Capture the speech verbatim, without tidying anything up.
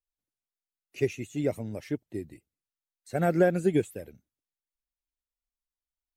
Keşikçi yaxınlaşıb dedi: "Sənədlərinizi göstərin."